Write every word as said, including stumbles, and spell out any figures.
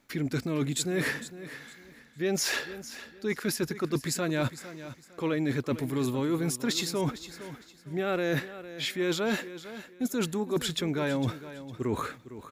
firm technologicznych, więc tutaj kwestia tylko dopisania kolejnych etapów rozwoju, więc treści są w miarę świeże, więc też długo przyciągają ruch.